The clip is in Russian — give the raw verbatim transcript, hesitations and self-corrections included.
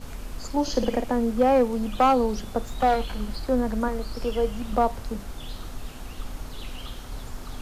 Слушай, братан, я его ебала уже подставила, все нормально, переводи бабки.